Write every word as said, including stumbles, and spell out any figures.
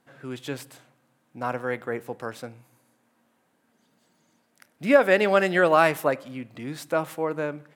who is just not a very grateful person? Do you have anyone in your life like you do stuff for them,